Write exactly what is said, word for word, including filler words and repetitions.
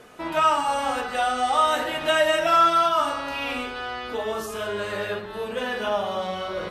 राजा हृदय राखी कौशल पुर